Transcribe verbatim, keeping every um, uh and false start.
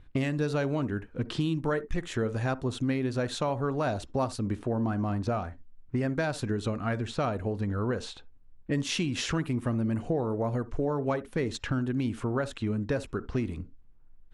And as I wondered, a keen, bright picture of the hapless maid as I saw her last blossomed before my mind's eye, the ambassadors on either side holding her wrist, and she shrinking from them in horror while her poor white face turned to me for rescue and desperate pleading.